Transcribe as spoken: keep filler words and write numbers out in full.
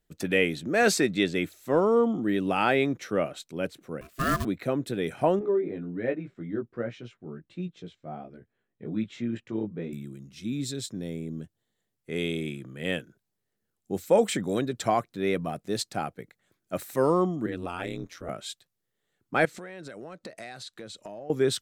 Today's message is a firm, relying trust. Let's pray. We come today hungry and ready for your precious word. Teach us, Father, and we choose to obey you. In Jesus' name, amen. Well, folks are going to talk today about this topic, a firm, relying trust. My friends, I want to ask us all this